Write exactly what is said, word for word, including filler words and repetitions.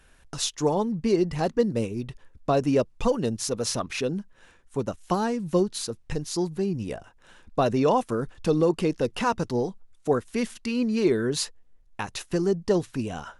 A strong bid had been made by the opponents of assumption for the five votes of Pennsylvania, by the offer to locate the capital for fifteen years at Philadelphia.